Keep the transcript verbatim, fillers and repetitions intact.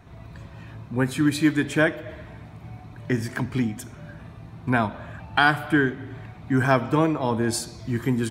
Once you receive the check, it's complete. Now, after you have done all this, you can just